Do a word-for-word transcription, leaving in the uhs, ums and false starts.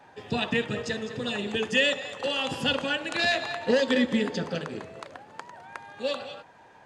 ਤੁਹਾਡੇ ਬੱਚਿਆਂ ਨੂੰ ਪੜ੍ਹਾਈ ਮਿਲ ਜੇ, ਉਹ ਅਫਸਰ ਬਣਨਗੇ, ਉਹ ਗਰੀਬੀ ਚੱਕਣਗੇ। ਉਹ